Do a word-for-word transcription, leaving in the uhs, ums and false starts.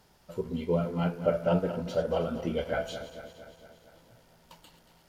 Formigó armat per tal de conservar l'antiga casa.